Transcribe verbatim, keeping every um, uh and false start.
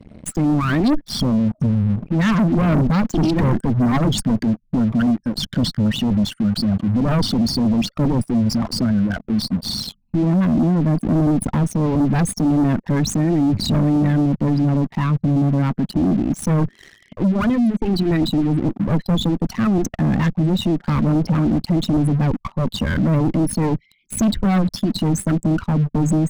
Right. So, um, yeah, well, not to acknowledge that we're great at customer service, for example, but also to say there's other things outside of that business. Yeah, yeah, that's, I mean, it's also investing in that person and showing them that there's another path and another opportunity. So, one of the things you mentioned was, especially with the talent uh, acquisition problem, talent retention is about culture, right? And so C twelve teaches something called business